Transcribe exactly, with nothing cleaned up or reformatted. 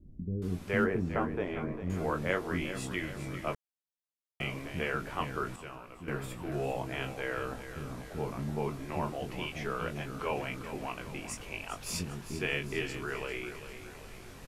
There is something for every student of their comfort zone of their school and their quote-unquote normal teacher and going to one of these camps. It is really